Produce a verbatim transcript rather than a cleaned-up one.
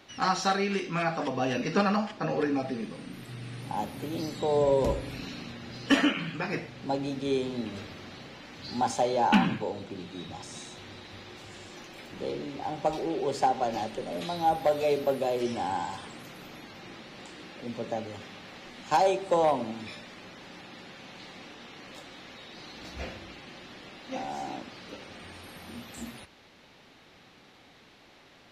uh, sarili mga kababayan. Ito na no, panoorin natin ito. At tingin ko bakit? Magiging masaya ang buong Pilipinas. Dahil ang pag-uusapan natin ay mga bagay-bagay na importante. Hi, Kong. Uh,